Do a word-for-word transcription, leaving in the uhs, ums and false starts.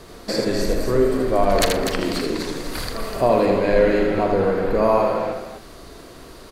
Blessed is the fruit of our womb, Jesus. Holy Mary, Mother of God,